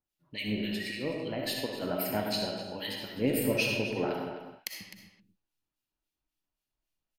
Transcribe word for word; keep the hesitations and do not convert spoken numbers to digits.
La immigració, l'export de França o és també força popular.